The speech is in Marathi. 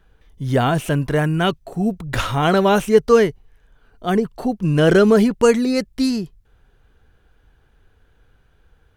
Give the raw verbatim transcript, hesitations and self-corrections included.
या संत्र्यांना खूप घाण वास येतोय आणि खूप नरमही पडलीयेत ती.